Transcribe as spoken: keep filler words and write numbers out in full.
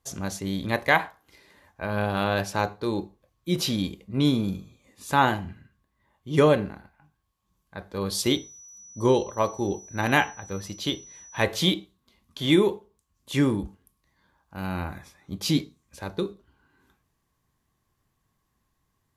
Masih ingatkah? Uh, satu, ichi, ni, san, yon, atau si, go, roku, nana, atau shichi, hachi, kyu, ju. Uh, ichi, satu.